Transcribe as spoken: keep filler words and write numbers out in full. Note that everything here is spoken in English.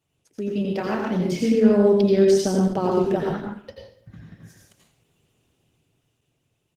leaving Dot and two-year-old year son Bobby behind.